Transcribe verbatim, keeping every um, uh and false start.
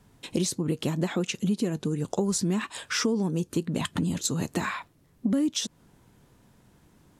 Республика дахуч литературе қоғысмях шолометик бәқнер зуғетах. Бәйч